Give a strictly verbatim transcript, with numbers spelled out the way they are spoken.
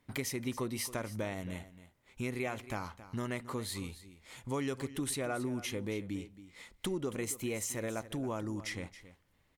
Anche se dico di star bene, in realtà non è così. Voglio che tu sia la luce, baby. Tu dovresti essere la tua luce.